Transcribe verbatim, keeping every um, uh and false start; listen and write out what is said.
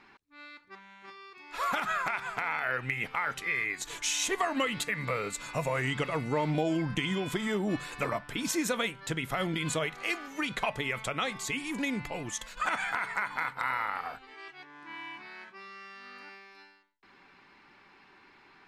Ha ha ha, me hearties, shiver my timbers, have I got a rum old deal for you? There are pieces of eight to be found inside every copy of tonight's Evening Post. Ha ha ha ha ha!